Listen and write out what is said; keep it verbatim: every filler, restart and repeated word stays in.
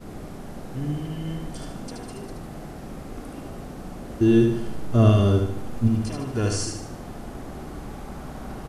嗯，这样子，呃，你这样的是。